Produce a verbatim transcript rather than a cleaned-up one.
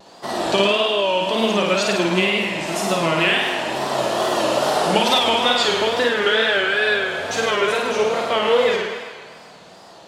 To, to można brać tego mniej, zdecydowanie. Można poddać się po tym, czy mamy za dużo propanuje.